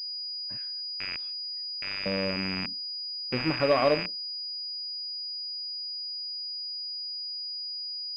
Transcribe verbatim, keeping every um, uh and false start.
أم، تسمع حاجة عربي؟